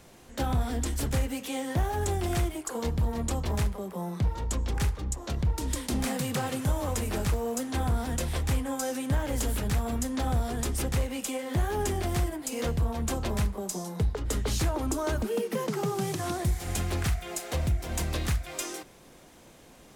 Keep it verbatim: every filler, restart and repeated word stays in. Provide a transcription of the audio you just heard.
So baby, get loud and let it go, boom, boom, boom, boom, boom. And everybody know what we got going on. They know every night is a phenomenon. So baby, get loud and let them hear the boom, boom, boom, boom, boom. Show them what we got going on.